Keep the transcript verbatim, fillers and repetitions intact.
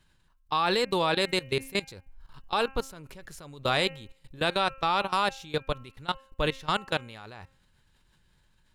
आले-दोआले दे देसें च अल्पसंख्यक समुदायें गी लगातार हाशिये पर दिक्खना परेशान करने आह्‌ला ऐ।